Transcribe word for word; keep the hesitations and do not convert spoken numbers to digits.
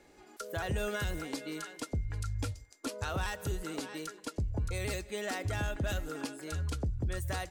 Saloma Hede, Awatu Zede, Ereke la Jampa Gonze, Mister